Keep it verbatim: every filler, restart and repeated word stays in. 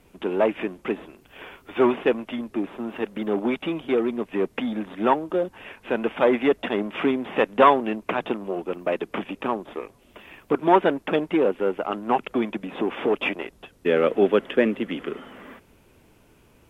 to life in prison. Those seventeen persons had been awaiting hearing of their appeals longer than the five-year time frame set down in Pratt and Morgan by the Privy Council. But more than twenty others are not going to be so fortunate. There are over twenty people